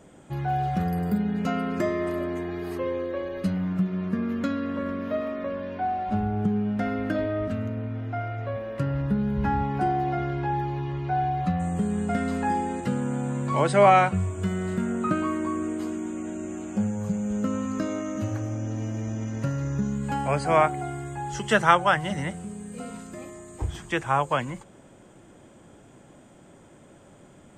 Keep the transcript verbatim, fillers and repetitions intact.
어서와. 어서와. 숙제 다 하고 왔니 니네? 숙제 다 하고 왔니?